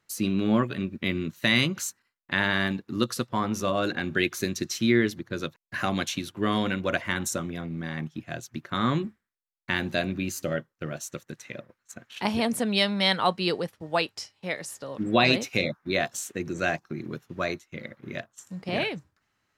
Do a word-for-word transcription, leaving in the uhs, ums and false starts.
Seymour in, in thanks, and looks upon Zal and breaks into tears because of how much he's grown and what a handsome young man he has become. And then we start the rest of the tale, essentially. A handsome young man, albeit with white hair still. White right? hair, yes, exactly. With white hair, yes. Okay. Yes.